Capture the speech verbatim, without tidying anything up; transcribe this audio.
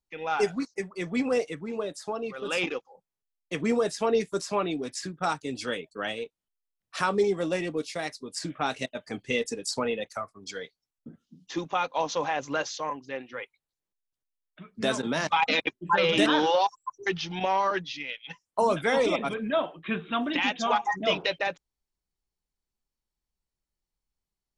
if we if, if we went if we went twenty relatable. For, if we went twenty for twenty with Tupac and Drake, right? How many relatable tracks would Tupac have compared to the twenty that come from Drake? Tupac also has less songs than Drake. Doesn't matter. By a, by a large margin. Oh, a very okay, large. But no, because somebody. That's why I no. think that that's.